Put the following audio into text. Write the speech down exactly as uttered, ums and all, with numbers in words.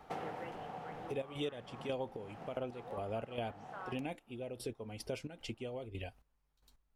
Erabilera txikiagoko iparraldeko adarrean trenak igarotzeko maiztasunak txikiagoak dira.